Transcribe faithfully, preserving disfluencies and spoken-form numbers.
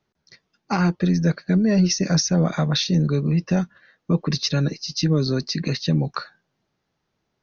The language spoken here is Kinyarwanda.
Aha Perezida Kagame yahise asaba ababishinzwe guhita bakurikirana iki kibazo kigakemuka.